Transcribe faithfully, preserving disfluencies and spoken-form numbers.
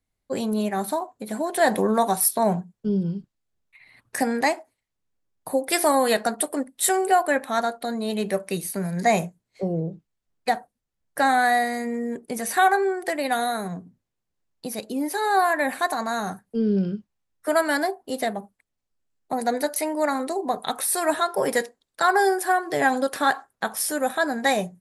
인이라서 이제 호주에 놀러 갔어. 음, 근데 거기서 약간 조금 충격을 받았던 일이 몇 개 있었는데, 어, 약간 이제 사람들이랑 이제 인사를 하잖아. 음, 그러면은 이제 막 어, 남자친구랑도 막 악수를 하고 이제 다른 사람들이랑도 다 악수를 하는데,